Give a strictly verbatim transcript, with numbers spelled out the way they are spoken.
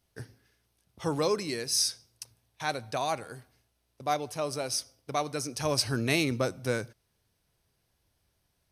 Herodias had a daughter. The Bible tells us, the Bible doesn't tell us her name, but the